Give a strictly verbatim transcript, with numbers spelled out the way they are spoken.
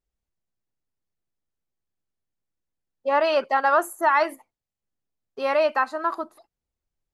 يا ريت انا بس عايز، يا ريت عشان اخد